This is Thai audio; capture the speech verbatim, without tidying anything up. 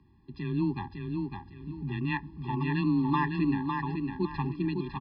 เจอลูกอ่ะเจอลูกอ่ะเดี๋ยวนี้พอมันเริ่มมากขึ้นอ่ะเขาพูดคำที่ไม่ดี